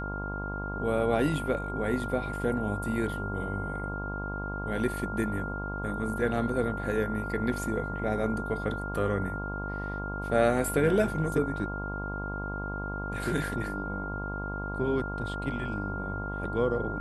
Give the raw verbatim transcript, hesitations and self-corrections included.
و- واعيش بقى واعيش بقى حرفيا وهطير و... وهلف الدنيا بقى. فاهم قصدي؟ انا عامه انا بح- يعني كان نفسي بقى في الواحد عنده قوه خارقه الطيران يعني، فهستغلها في يعني النقطه دي. سبت سبت ال- قوة تشكيل الحجارة